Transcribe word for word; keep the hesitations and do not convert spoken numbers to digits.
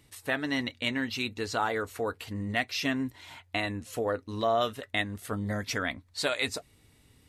feminine energy, desire for connection and for love and for nurturing. So it's